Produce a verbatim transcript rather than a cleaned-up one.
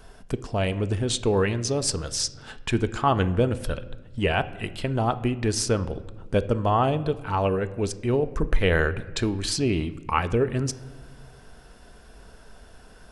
the claim of the historian Zosimus, to the common benefit. Yet it cannot be dissembled that the mind of Alaric was ill prepared to receive either in